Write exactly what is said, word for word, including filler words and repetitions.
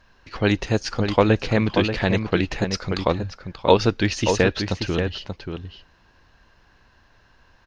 Die Qualitätskontrolle käme durch keine Qualitätskontrolle, außer durch sich selbst natürlich.